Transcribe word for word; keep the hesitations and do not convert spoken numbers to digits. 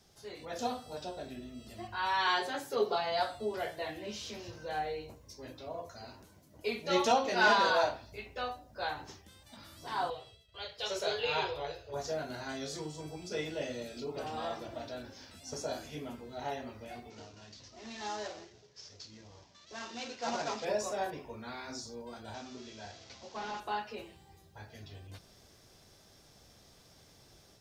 Watoka ndio nini jamani? Ah, sasa ubaya pura danishi mzai. Watoka. Nitoke niende wapi? Itoka. Sawa. Sasa wachana na hayo, si uzungumza ile lugha tunaweza patana. Sasa hii mambo haya mambo yangu unaonaje? Mimi na wewe. Ndio. Maybe kama kama pesa niko nazo, alhamdulillah. Uko na pake. Pake ndio nini?